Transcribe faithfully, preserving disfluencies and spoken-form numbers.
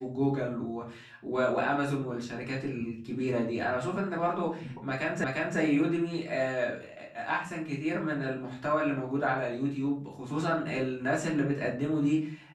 وجوجل و... و... وامازون والشركات الكبيره دي. انا بشوف ان برضو مكان زي مكان زي يوديمي احسن كتير من المحتوى اللي موجود على اليوتيوب، خصوصا الناس اللي بتقدمه دي